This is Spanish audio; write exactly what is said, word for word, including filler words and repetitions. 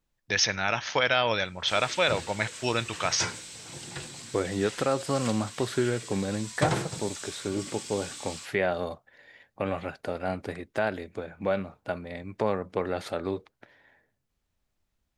de cenar afuera o de almorzar afuera o comes puro en tu casa? Pues yo trato en lo más posible de comer en casa porque soy un poco desconfiado con los restaurantes y tal, y pues bueno, también por, por la salud.